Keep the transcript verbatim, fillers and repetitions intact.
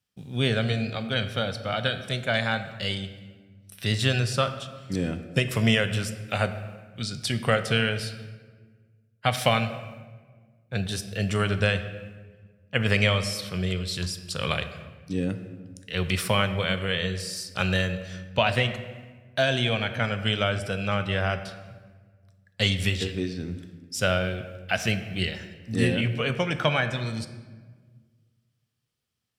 weird. I mean, I'm going first, but I don't think I had a vision as such. Yeah. I think for me, I just I had was it two criteria: have fun and just enjoy the day. Everything else for me was just sort of like, yeah, it'll be fine, whatever it is. And then, but I think early on, I kind of realized that Nadia had a vision. A vision. So I think, yeah, yeah. You, it'll probably come out in terms of just